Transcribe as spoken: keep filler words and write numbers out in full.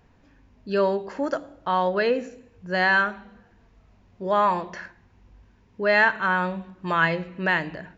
You could always there want were on my mind.